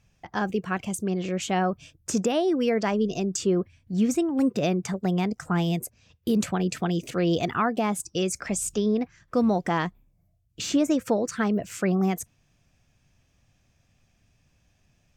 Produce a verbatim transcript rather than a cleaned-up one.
of the Podcast Manager Show. Today, we are diving into using LinkedIn to land clients in twenty twenty-three. And our guest is Christine Gomulka. She is a full-time freelance